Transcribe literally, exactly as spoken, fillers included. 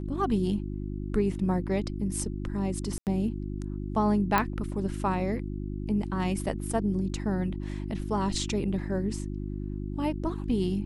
"Bobby," breathed Margaret in surprised dismay, falling back before the fire in the eyes that suddenly turned and flashed straight into hers. "Why, Bobby,